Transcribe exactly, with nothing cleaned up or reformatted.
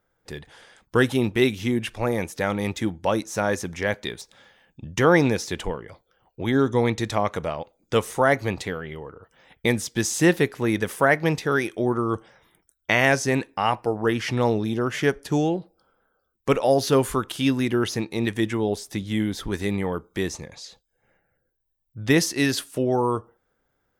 breaking big, huge plans down into bite-sized objectives. During this tutorial, we're going to talk about the fragmentary order, and specifically the fragmentary order as an operational leadership tool, but also for key leaders and individuals to use within your business. This is for